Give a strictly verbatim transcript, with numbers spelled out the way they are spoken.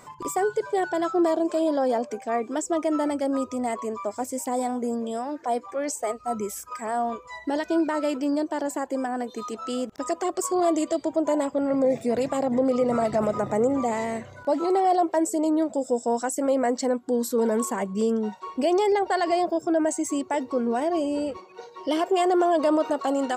Isang tip nga pala, kung meron kayong loyalty card, mas maganda na gamitin natin to kasi sayang din yung five percent na discount. Malaking bagay din yun para sa ating mga nagtitipid. Pagkatapos ko nga dito, pupunta na ako ng Mercury para bumili ng mga gamot na paninda. Huwag nyo na nga lang pansinin yung kuko ko kasi may mancha ng puso ng saging. Ganyan lang talaga yung kuko na masisipag, kunwari. Lahat nga ng mga gamot na paninda